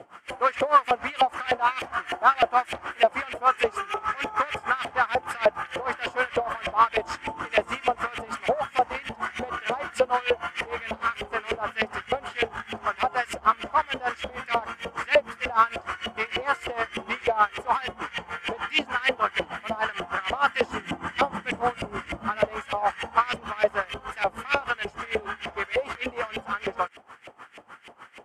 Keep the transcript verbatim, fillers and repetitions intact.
Durch Tore von Bierhoff in der achten, Berbatov in der vierundvierzigsten und kurz nach der Halbzeit durch das schöne Tor von Babic in der siebenundvierzigsten hochverdient mit drei zu null gegen achtzehnhundertsechzig München und hat es am kommenden Spieltag selbst in der Hand, die erste Liga zu halten. Mit diesen Eindrücken von einem dramatischen, kampfbetonten, allerdings auch phasenweise zerfahrenen Spiel gebe ich in die uns angeschlossen.